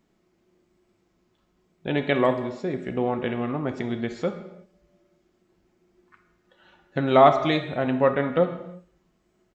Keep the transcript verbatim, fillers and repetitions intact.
Then you can lock this if you don't want anyone messing with this. And lastly, an important